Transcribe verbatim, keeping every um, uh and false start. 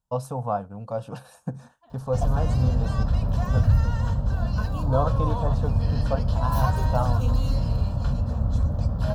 Qual o seu vibe? Um cachorro que fosse mais livre, assim. Não aquele cachorro que só em casa e tal.